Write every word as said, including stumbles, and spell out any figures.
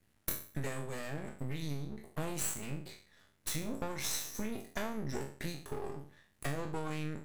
there were really, I think, two or three hundred people elbowing